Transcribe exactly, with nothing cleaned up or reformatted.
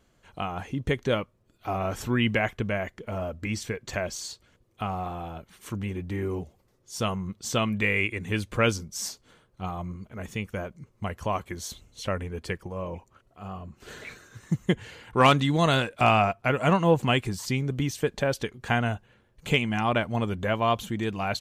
Uh, he picked up uh, three back-to-back uh, BeastFit tests uh, for me to do some someday in his presence. Um, and I think that my clock is starting to tick low. Um, Ron, do you want to, uh, I, I don't know if Mike has seen the BeastFit test. It kind of came out at one of the DevOps we did last